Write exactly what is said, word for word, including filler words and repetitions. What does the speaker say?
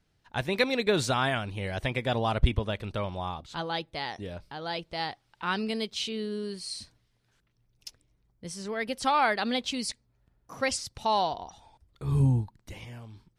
I think I'm going to go Zion here. I think I got a lot of people that can throw him lobs. I like that. Yeah. I like that. I'm going to choose – this is where it gets hard. I'm going to choose Chris Paul. Ooh, damn.